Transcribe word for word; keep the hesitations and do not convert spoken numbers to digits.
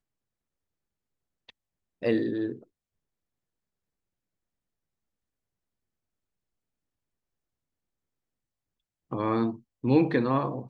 ال... اه ممكن اه